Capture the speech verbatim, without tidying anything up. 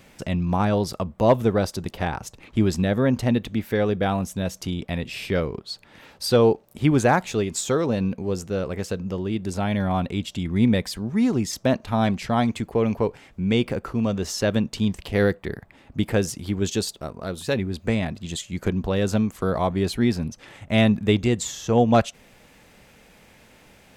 and miles above the rest of the cast. He was never intended to be fairly balanced in S T, and it shows. So he was actually, Sirlin was the, like I said, the lead designer on H D Remix, really spent time trying to quote unquote make Akuma the seventeenth character, because he was just, as I said, he was banned. You just, you couldn't play as him for obvious reasons. And they did so much